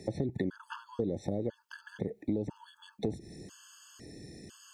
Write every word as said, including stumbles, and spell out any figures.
Es el primero de la saga Los movimientos